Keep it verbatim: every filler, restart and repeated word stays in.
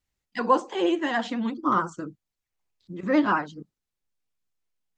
Eu gostei, velho, achei muito massa, de verdade.